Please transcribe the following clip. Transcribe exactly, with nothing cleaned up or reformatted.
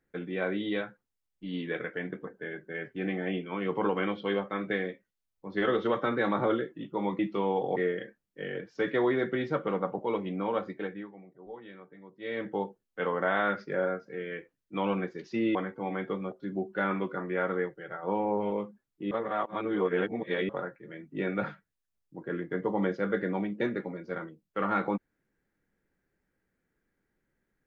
del día a día y de repente pues te, te tienen ahí, ¿no? Yo por lo menos soy bastante, considero que soy bastante amable y como quito, que eh, sé que voy deprisa, pero tampoco los ignoro, así que les digo como que, oye, no tengo tiempo, pero gracias, eh, no lo necesito, en estos momentos no estoy buscando cambiar de operador, y para mano y oré como que ahí para que me entienda, como que lo intento convencer de que no me intente convencer a mí. Pero ajá,